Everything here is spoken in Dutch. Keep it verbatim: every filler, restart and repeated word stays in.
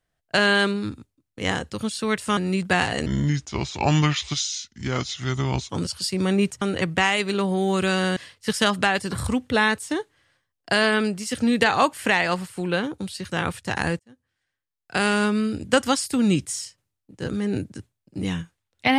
Um, ja, toch een soort van niet bij... Niet als anders gezien. Ja, ze werden wel als... anders gezien, maar niet van erbij willen horen. Zichzelf buiten de groep plaatsen. Um, die zich nu daar ook vrij over voelen. Om zich daarover te uiten. Um, dat was toen niet. De, men, de, ja...